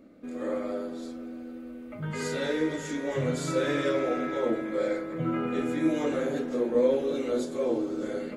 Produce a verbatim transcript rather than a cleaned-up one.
Say what you wanna say, I won't go back. If you wanna hit the road, then let's go then.